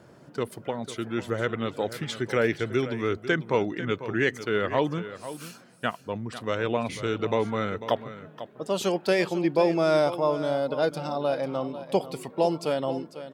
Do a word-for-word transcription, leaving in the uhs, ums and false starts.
te verplaatsen. Dus we hebben het advies gekregen, wilden we tempo in het project uh, houden. Ja, dan moesten we helaas uh, de bomen kappen. Wat was er op tegen om die bomen gewoon uh, eruit te halen en dan toch te verplanten en dan